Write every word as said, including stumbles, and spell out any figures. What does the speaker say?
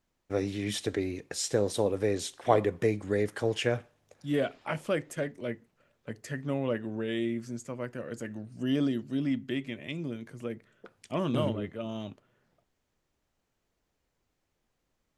There used to be, still sort of is, quite a big rave culture. Yeah, I feel like tech like like techno like raves and stuff like that. It's like really really big in England because like I don't know Hmm. like um